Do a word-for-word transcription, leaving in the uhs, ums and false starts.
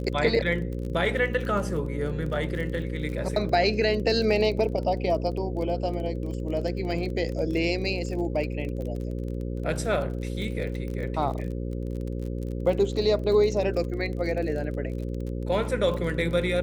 Bike rent bike rental कहाँ से होगी? हमें बाइक रेंटल के लिए कैसे? हम बाइक रेंटल मैंने एक बार पता किया था, तो बोला था मेरा एक दोस्त बोला था कि वहीं पे लेह में ऐसे वो बाइक रेंट करवाते हैं। अच्छा ठीक है ठीक है ठीक हाँ। है। बट उसके लिए अपने को ये सारे डॉक्यूमेंट वगैरह ले जाने पड़ेंगे। कौन से डॉक्यूमेंट एक बार यार